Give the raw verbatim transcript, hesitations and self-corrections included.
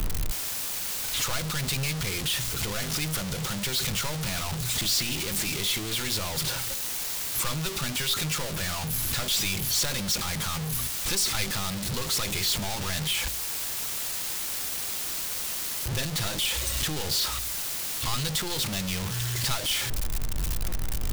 Try printing a page directly from the printer's control panel to see if the issue is resolved. From the printer's control panel, touch the Settings icon. This icon looks like a small wrench. Then touch Tools. On the Tools menu, touch